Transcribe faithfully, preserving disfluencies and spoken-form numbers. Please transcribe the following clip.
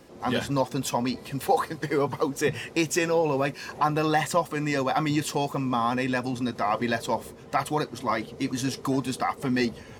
And yeah. there's nothing Tommy can fucking do about it. It's in all the way. And the let-off in the away, I mean, you're talking Mane levels in the derby let-off. That's what it was like. It was as good as that for me.